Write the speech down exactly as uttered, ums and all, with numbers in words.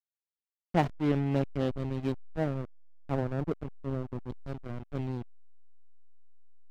تحریم نکردن یک فرد همانند احترام گذاشتن به آنها نیست.